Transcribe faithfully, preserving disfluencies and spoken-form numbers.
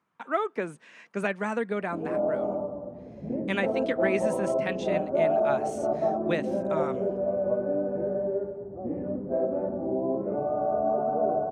road because because I'd rather go down that road. And I think it raises this tension in us with um,